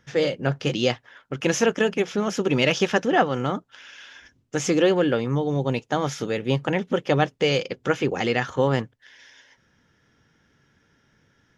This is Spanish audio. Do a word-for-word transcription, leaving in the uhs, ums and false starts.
Fe nos quería. Porque nosotros creo que fuimos su primera jefatura, pues, ¿no? Entonces creo que por lo mismo como conectamos súper bien con él, porque aparte el profe igual era joven.